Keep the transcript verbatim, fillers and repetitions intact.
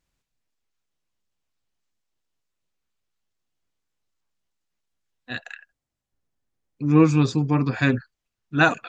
جورج وسوف برضو حلو. لا،